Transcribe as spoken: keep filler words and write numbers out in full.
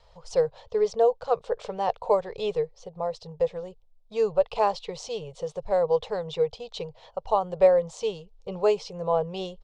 "Oh, sir, there is no comfort from that quarter either," said Marston bitterly. "You but cast your seeds, as the parable terms your teaching, upon the barren sea, in wasting them on me.